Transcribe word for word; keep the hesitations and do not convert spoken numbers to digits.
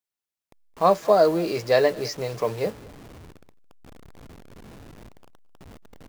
How far away is Jalan Isnin from here?